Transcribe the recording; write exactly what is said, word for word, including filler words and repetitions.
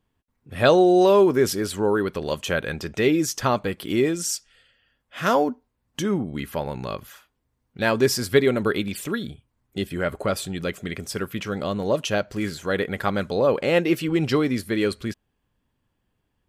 Hello, this is Rory with the Love Chat, and today's topic is, how do we fall in love? Now, this is video number eighty-three. If you have a question you'd like for me to consider featuring on the Love Chat, please write it in a comment below. And if you enjoy these videos, please